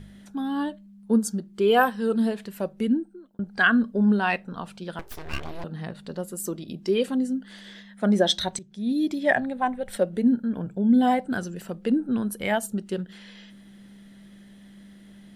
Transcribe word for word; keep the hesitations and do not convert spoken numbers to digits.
mal uns mit der Hirnhälfte verbinden und dann umleiten auf die rationale Hirnhälfte. Das ist so die Idee von diesem, von dieser Strategie, die hier angewandt wird, verbinden und umleiten. Also wir verbinden uns erst mit dem